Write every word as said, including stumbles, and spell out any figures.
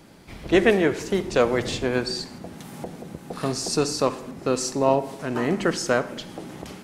Given you theta, which is consists of the slope and the intercept,